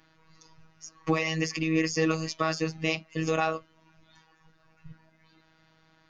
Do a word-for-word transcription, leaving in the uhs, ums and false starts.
Pueden describirse los espacios de Eldorado.